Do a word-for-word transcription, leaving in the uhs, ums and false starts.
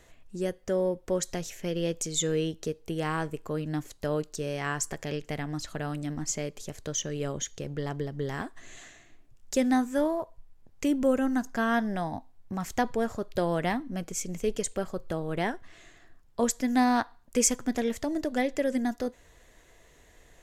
για το πώς τα έχει φέρει έτσι η ζωή και τι άδικο είναι αυτό και α, στα καλύτερα μας χρόνια μας έτυχε αυτός ο ιός και μπλα μπλα μπλα, και να δω τι μπορώ να κάνω με αυτά που έχω τώρα, με τις συνθήκες που έχω τώρα, ώστε να τις εκμεταλλευτώ με τον καλύτερο δυνατό.